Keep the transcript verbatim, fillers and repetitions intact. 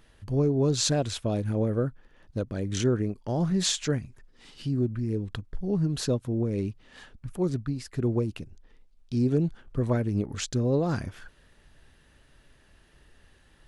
The boy was satisfied, however, that by exerting all his strength he would be able to pull himself away before the beast could awaken, even providing it were still alive.